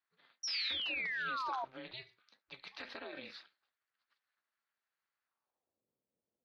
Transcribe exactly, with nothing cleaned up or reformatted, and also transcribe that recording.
Ttergigi s teqbaylit deg tatrarit.